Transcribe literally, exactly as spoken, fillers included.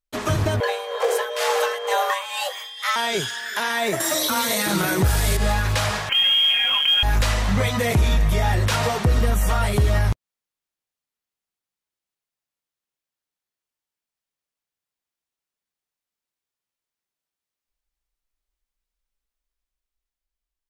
I, I, I am a rider. Bring the heat, girl. I will bring the fire.